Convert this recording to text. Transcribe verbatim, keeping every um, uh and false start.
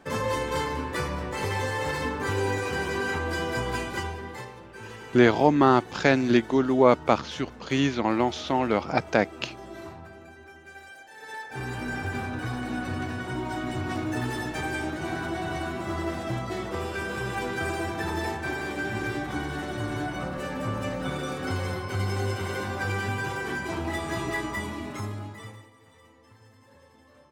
Les Romains prennent les Gaulois par surprise en lançant leur attaque.